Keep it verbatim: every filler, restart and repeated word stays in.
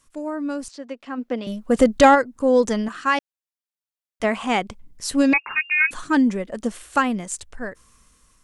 foremost of the company, with a dark golden high their head, swimming with hundred of the finest perch.